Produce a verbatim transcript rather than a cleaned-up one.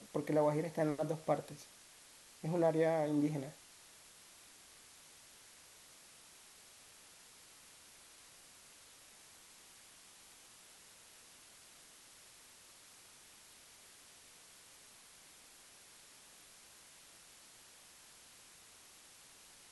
porque La Guajira está en las dos partes. Es un área indígena.